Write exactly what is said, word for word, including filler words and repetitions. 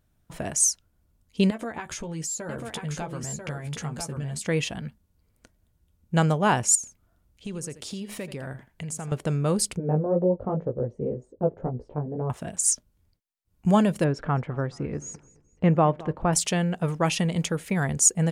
office. He never actually served never actually in government served during Trump's government. administration. Nonetheless, he was a key figure in some of the most memorable controversies of Trump's time in office. One of those controversies involved the question of Russian interference in the